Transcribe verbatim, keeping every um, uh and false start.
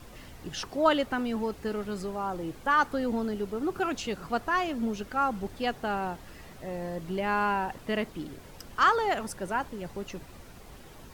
І в школі там його тероризували, і тато його не любив. Ну, коротше, хватає в мужика букета е, для терапії. Але розказати я хочу